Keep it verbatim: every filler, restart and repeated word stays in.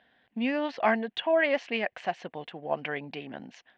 Mules are notoriously accessible to wandering demons,